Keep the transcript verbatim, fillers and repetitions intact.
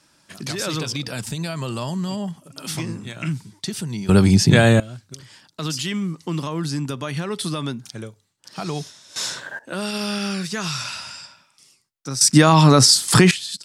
Gab's also, nicht das Lied I Think I'm Alone Now von ja. Tiffany, oder wie hieß sie? Ja, ja. Also Jim und Raoul sind dabei. Hallo zusammen. Hallo. Hallo. Äh, ja, das Jahr, das frisch